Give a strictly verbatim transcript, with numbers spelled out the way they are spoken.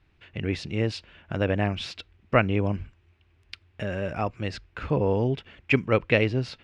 in recent years, and they've announced a brand new one. Uh, album is called Jump Rope Gazers,